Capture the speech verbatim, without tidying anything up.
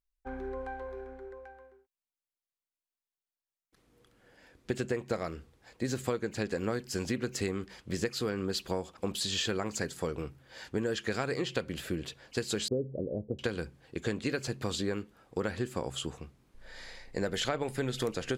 Bitte denkt daran, diese Folge enthält erneut sensible Themen wie sexuellen Missbrauch und psychische Langzeitfolgen. Wenn ihr euch gerade instabil fühlt, setzt euch selbst an erster Stelle. Ihr könnt jederzeit pausieren oder Hilfe aufsuchen. In der Beschreibung findest du Unterstützung